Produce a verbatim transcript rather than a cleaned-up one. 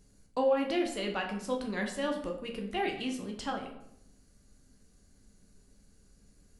Oh, I dare say by consulting our sales book we could very easily tell you.